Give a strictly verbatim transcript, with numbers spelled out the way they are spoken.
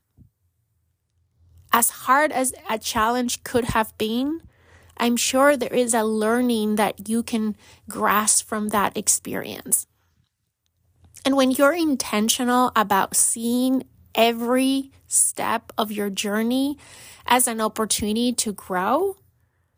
As hard as a challenge could have been, I'm sure there is a learning that you can grasp from that experience. And when you're intentional about seeing every step of your journey as an opportunity to grow,